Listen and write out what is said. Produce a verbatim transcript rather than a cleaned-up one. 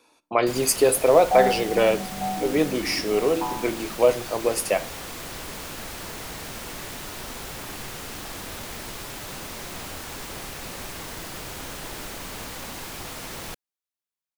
Мальдивские острова также играют ведущую роль в других важных областях.